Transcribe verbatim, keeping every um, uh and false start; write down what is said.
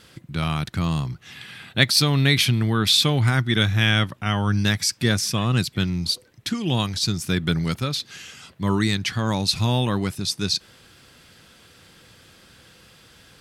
dot com. X-Zone Nation, we're so happy to have our next guests on. It's been too long since they've been with us. Marie and Charles Hall are with us this